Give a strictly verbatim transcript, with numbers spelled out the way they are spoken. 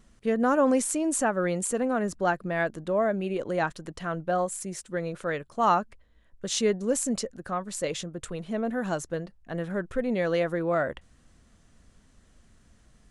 He had not only seen Savareen sitting on his black mare at the door immediately after the town bell ceased ringing for eight o'clock, but she had listened to the conversation between him and her husband and had heard pretty nearly every word.